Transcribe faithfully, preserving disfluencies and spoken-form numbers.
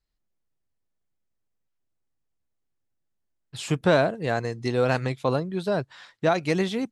Süper, yani dil öğrenmek falan güzel. Ya geleceği